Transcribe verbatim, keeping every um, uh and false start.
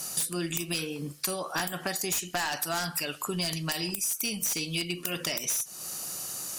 svolgimento hanno partecipato anche alcuni animalisti in segno di protesta.